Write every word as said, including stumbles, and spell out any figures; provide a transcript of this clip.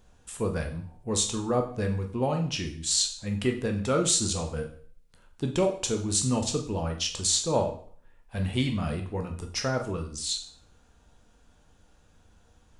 for them was to rub them with lime juice and give them doses of it. The doctor was not obliged to stop, and he made one of the travellers.